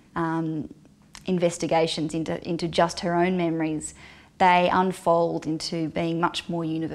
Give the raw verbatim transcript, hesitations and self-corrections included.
um, investigations into, into just her own memories, they unfold into being much more universal.